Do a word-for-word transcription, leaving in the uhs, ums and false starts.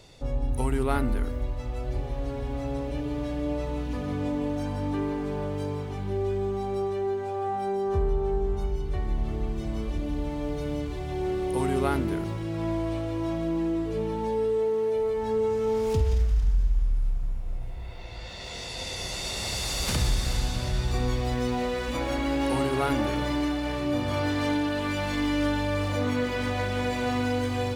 Oleolander. Oleolander. Oleolander.